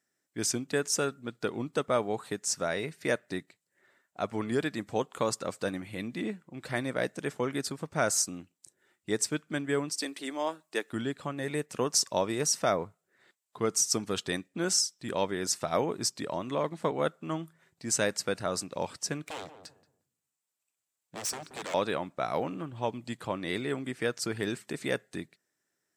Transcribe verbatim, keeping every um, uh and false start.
Wir sind jetzt mit der Unterbauwoche zwei fertig. Abonniere den Podcast auf deinem Handy, um keine weitere Folge zu verpassen. Jetzt widmen wir uns dem Thema der Güllekanäle trotz A W S V. Kurz zum Verständnis, die A W S V ist die Anlagenverordnung, die seit zweitausendachtzehn gilt. Wir sind gerade am Bauen und haben die Kanäle ungefähr zur Hälfte fertig.